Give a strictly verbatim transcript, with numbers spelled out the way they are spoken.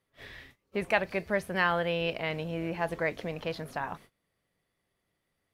He's got a good personality and he has a great communication style.